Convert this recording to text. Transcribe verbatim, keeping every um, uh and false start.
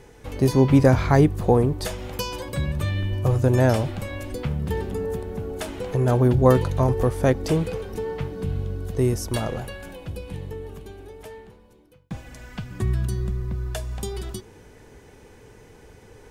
This will be the high point of the nail. And now we work on perfecting the smile line.